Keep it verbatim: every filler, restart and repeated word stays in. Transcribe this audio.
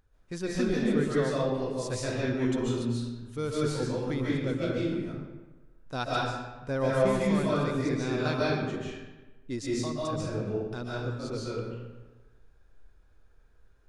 His opinion, for example, of Sir Henry Wotton's verses on the Queen of Bohemia, that there are few fine things in our language, is untenable and absurd.